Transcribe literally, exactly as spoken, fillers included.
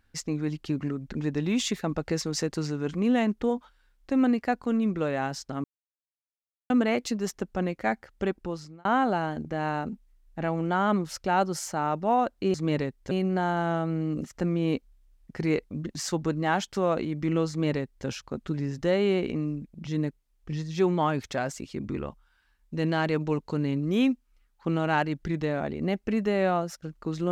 resnih velikih gledališčih, ampak jaz sem vse to zavrnila in to, to ima nekako ni bilo jasno. Moram reči, da ste pa nekako prepoznala, da ravnam v skladu s sabo in zmeraj. In um, ste mi, ker je svobodnjaštvo je bilo zmeraj težko, tudi zdaj je in že, ne, že, že v mojih časih je bilo. Denarja bolj kot ne ni, honorarji pridejo ali ne pridejo, skratka v zelo